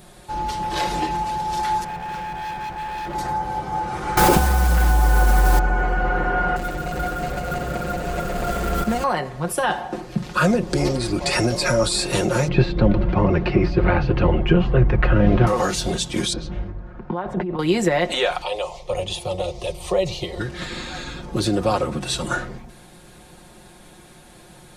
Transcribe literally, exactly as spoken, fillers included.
Malin, what's up? I'm at Bailey's lieutenant's house, and I just stumbled upon a case of acetone, just like the kind our arsonist uses. Lots of people use it. Yeah, I know, but I just found out that Fred here was in Nevada over the summer.